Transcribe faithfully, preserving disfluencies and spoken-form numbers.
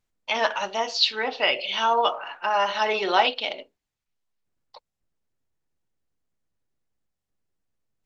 Uh, that's terrific. How uh, how do you like it?